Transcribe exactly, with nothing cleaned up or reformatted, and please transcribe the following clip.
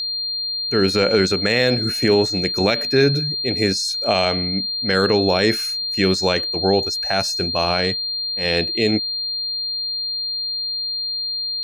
there's a there's a man who feels neglected in his um, marital life, feels like the world has passed him by, and in